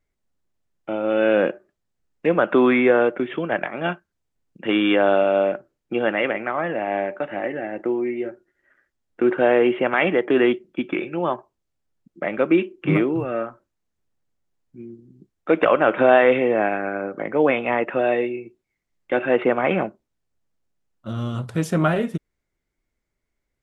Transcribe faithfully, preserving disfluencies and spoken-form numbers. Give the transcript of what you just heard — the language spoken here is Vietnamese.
Ờ, Nếu mà tôi ờ, tôi xuống Đà Nẵng á thì ờ, như hồi nãy bạn nói là có thể là tôi tôi thuê xe máy để tôi đi di chuyển đúng không? Bạn có biết kiểu ờ, có chỗ nào thuê hay là bạn có quen ai thuê cho thuê xe máy không? Ờ, Thuê xe máy